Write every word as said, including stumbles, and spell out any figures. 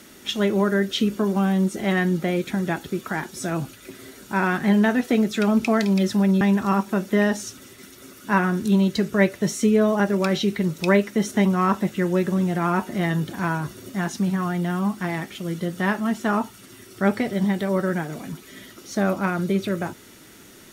Actually ordered cheaper ones and they turned out to be crap. So, uh, and another thing that's real important is when you line off of this, um, you need to break the seal. Otherwise, you can break this thing off if you're wiggling it off. And uh, ask me how I know. I actually did that myself. Broke it and had to order another one. So um, these are about